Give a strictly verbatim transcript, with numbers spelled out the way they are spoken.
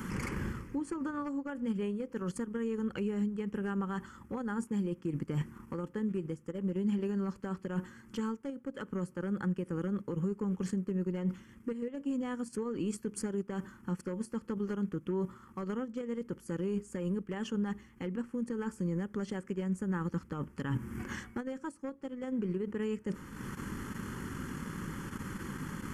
Усалдан алахугар нәхләйне террорсар бирайгын айяһын ден программага он аңыз нәхләк кирбите. Олортан билдестере мөрөн хәлеген улактактыра жаалта ипут опростарын анкеталарын ургуй конкурсын төмөгүнен бөһөлө кенагы суал ис тупсарыта автобус тактабылдарын туту, олорор жерлери тупсары, сайыңы пляж онна әлбәк функциялак сынынар площадкаден санагы тактабыттыра. Мандайка сход терилен билбит проекты